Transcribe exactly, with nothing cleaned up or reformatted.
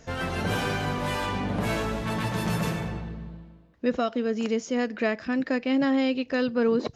वफाकी वज़ीर सेहत ग्रेग हंट का कहना है कि कल बरोज़